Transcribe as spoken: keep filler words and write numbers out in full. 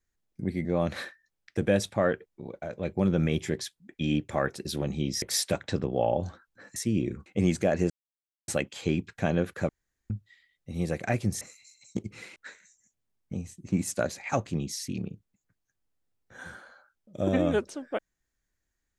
we could go on. The best part, like one of the Matrix E parts, is when he's like stuck to the wall. I see you. And he's got his like cape kind of covered. And he's like, I can see. he, he starts, how can he see me? Uh, That's so funny.